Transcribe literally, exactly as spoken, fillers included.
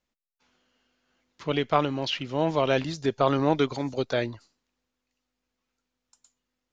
Pour les parlements suivants, voir la liste des parlements de Grande-Bretagne.